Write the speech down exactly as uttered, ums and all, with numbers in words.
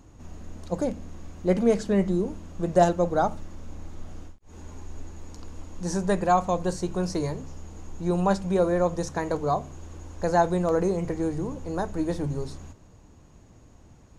Okay, let me explain it to you with the help of graph. This is the graph of the sequence A N. You must be aware of this kind of graph because I have been already introduced you in my previous videos.